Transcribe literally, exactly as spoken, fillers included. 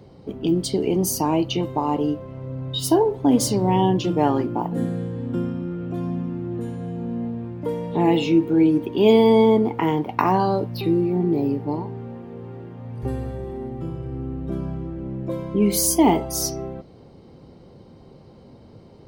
into inside your body, someplace around your belly button. As you breathe in and out through your navel, you sense